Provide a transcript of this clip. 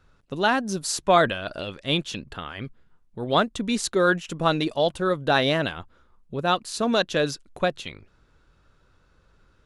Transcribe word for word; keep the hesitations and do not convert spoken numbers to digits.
The lads of Sparta of ancient time were wont to be scourged upon the altar of Diana without so much as quenching.